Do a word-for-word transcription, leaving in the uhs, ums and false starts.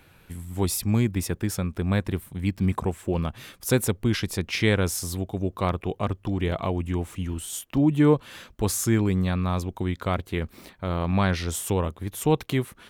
вісім-десять сантиметрів від мікрофона. Все це пишеться через звукову карту Arturia AudioFuse Studio. Посилення на звуковій карті майже сорок відсотків.